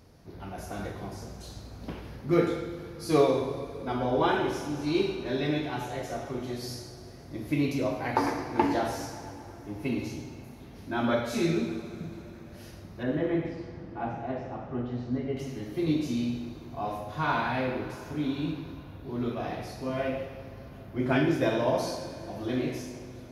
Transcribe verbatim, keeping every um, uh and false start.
Understand the concept. Good. So number one is easy. The limit as x approaches infinity of x is just infinity. Number two, the limit as x approaches negative infinity of pi with three all over x squared. We can use the laws of limits